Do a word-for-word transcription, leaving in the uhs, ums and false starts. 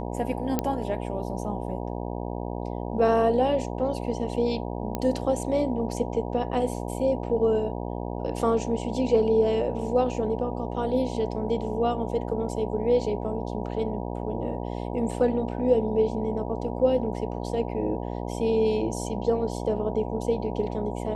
Ça fait combien de temps déjà que tu ressens ça en fait? Bah là, je pense que ça fait deux trois semaines, donc c'est peut-être pas assez pour... euh, Enfin, je me suis dit que j'allais euh, voir, je lui en ai pas encore parlé, j'attendais de voir en fait comment ça évoluait, j'avais pas envie qu'il me prenne pour une, une folle non plus à m'imaginer n'importe quoi, donc c'est pour ça que c'est c'est bien aussi d'avoir des conseils de quelqu'un d'extérieur.